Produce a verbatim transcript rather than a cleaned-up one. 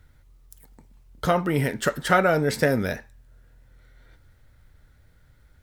comprehend, try, try to understand that.